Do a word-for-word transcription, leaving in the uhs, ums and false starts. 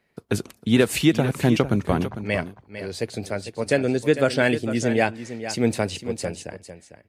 Also jeder Vierte jeder hat keinen Vierte Job in Spanien. Mehr, mehr, also sechsundzwanzig Prozent. Und es wird wahrscheinlich in diesem Jahr siebenundzwanzig Prozent sein.